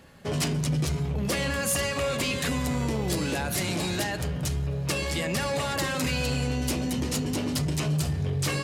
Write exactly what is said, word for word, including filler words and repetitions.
When I say we'll be cool, I think that you know what I mean.